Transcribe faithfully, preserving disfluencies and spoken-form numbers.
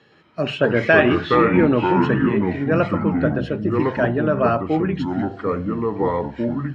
El secretari, sigui o no conseller, tindrà la facultat de certificar i elevar a públic